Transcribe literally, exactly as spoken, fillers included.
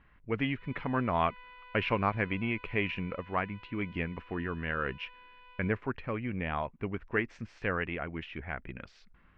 Whether you can come or not, I shall not have any occasion of writing to you again before your marriage, and therefore tell you now that with great sincerity I wish you happiness.